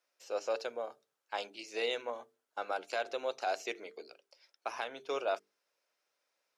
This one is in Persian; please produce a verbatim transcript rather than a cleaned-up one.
احساسات ما، انگیزه ما، عملکرد ما تأثیر میگذارد و همینطور رفت